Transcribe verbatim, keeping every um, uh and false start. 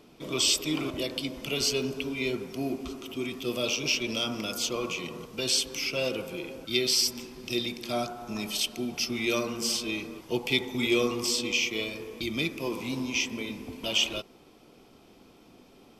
Tego stylu, jaki prezentuje Bóg, który towarzyszy nam na co dzień, bez przerwy, jest delikatny, współczujący, opiekujący się i my powinniśmy naśladować.